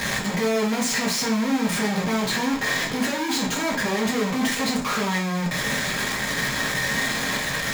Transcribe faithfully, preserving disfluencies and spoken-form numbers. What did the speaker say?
The girl must have some woman friend about her, if only to talk her into a good fit of crime.